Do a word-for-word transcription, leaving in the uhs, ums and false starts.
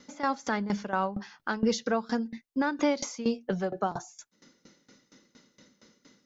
auf seine Frau angesprochen, nannte er sie The Boss.